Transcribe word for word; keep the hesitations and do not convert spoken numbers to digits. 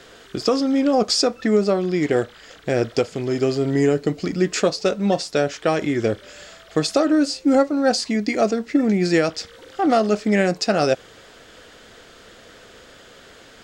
This doesn't mean I'll accept you as our leader. And it definitely doesn't mean I completely trust that mustache guy either. For starters, you haven't rescued the other punies yet. I'm not lifting an antenna there.